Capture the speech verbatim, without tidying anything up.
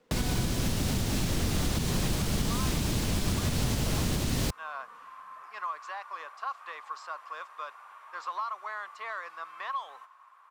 Uh, you know, exactly a tough day for Sutcliffe, but there's a lot of wear and tear in the mental